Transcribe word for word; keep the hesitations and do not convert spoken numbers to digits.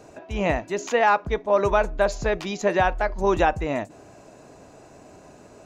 हैं, जिससे आपके फॉलोवर्स दस से बीस हजार तक हो जाते हैं।